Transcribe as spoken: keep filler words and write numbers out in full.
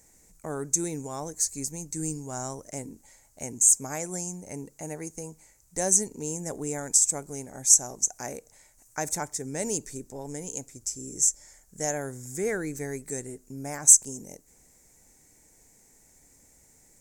or doing well, excuse me, doing well and and smiling and, and everything doesn't mean that we aren't struggling ourselves. I, I've talked to many people, many amputees that are very, very good at masking it.